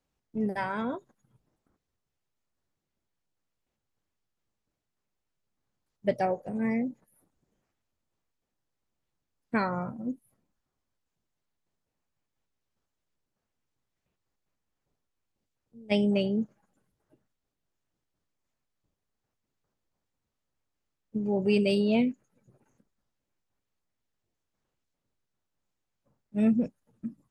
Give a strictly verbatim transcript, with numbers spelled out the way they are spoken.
ना। बताओ कहाँ है। हाँ। नहीं नहीं। वो भी नहीं है। हम्म।